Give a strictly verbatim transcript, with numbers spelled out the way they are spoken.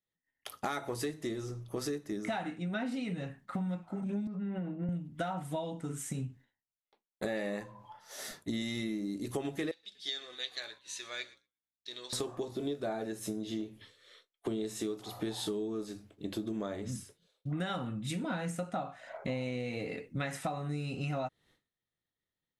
Ah, com certeza, com certeza. Cara, imagina como, como o mundo não, não dá voltas assim. É. E, e como que ele é pequeno, né, cara? Que você vai tendo essa oportunidade, assim, de conhecer outras pessoas e, e tudo mais. Não, demais, total. É, mas falando em, em relação